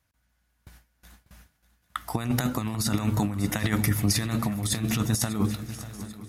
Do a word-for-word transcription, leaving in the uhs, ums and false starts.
Cuenta con un salón comunitario que funciona como centro de salud.